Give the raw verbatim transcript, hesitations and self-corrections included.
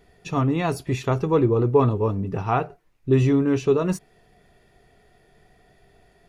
نشانهای از پیشرفت والیبال بانوان میدهد لژیونر شدن